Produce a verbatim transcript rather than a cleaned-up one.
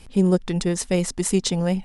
He looked into his face beseechingly.